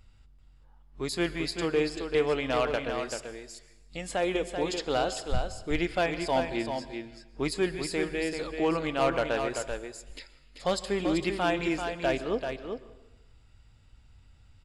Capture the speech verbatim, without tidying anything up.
which will be stored as table in our database. Inside a post class, we define some fields, which will be saved as a column in our database. First field we define is title.